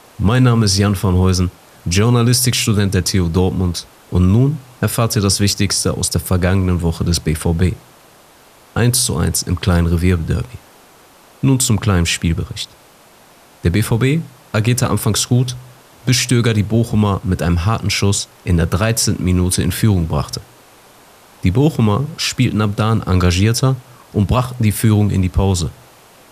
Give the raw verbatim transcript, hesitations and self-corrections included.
Mein Name ist Jan van Heusen, Journalistikstudent der T U Dortmund und nun erfahrt ihr das Wichtigste aus der vergangenen Woche des B V B. eins zu eins im kleinen Revierderby. Nun zum kleinen Spielbericht. Der B V B agierte anfangs gut, bis Stöger die Bochumer mit einem harten Schuss in der dreizehnten Minute in Führung brachte. Die Bochumer spielten ab dann engagierter und brachten die Führung in die Pause.